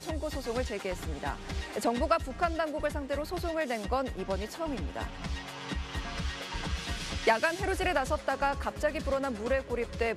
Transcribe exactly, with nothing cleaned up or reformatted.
청구 소송을 제기했습니다. 정부가 북한 당국을 상대로 소송을 낸 건 이번이 처음입니다. 야간 해루질에 나섰다가 갑자기 불어난 물에 고립돼